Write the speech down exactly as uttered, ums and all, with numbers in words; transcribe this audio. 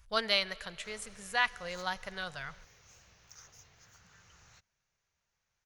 One day in the country is exactly like another.